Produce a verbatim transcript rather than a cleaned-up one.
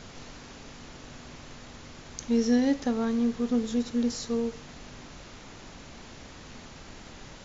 из за этого они будут жить в лесу